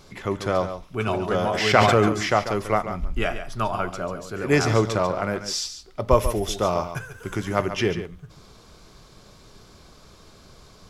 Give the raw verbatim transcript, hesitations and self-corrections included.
hotel. We're not. We're uh, Chateau we're Chateau Flatman. Yeah, it's not a hotel. It's a little it is a hotel, and it's above four star because you have a gym.